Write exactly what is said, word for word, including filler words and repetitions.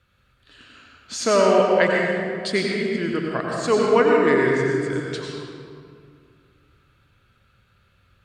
So I can take you through the process. So what it is, is a